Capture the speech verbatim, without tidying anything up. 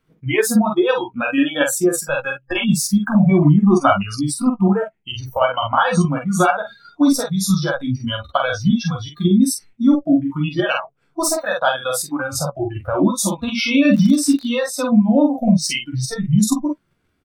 Nesse modelo, na Delegacia Cidadã três ficam reunidos na mesma estrutura e de forma mais humanizada os serviços de atendimento para as vítimas de crimes e o público em geral. O secretário da Segurança Pública, Hudson Teixeira, disse que esse é um novo conceito de serviço por